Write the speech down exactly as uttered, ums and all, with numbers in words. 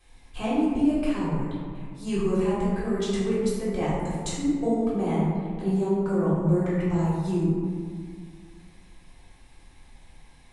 Can you be a coward, you who have had the courage to witness the death of two old men and a young girl murdered by you?